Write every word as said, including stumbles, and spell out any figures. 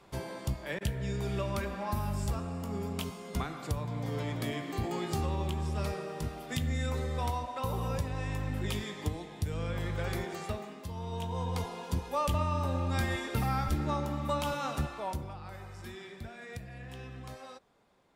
Em như loài hoa sắc hương mang cho người niềm vui dối gian. Tình yêu còn đâu hỡi em khi cuộc đời đầy sóng tố. Qua bao ngày tháng vong ba còn lại gì đây em ơi.